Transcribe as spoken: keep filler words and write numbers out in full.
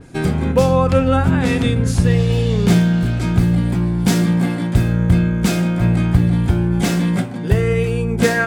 borderline insane. Laying down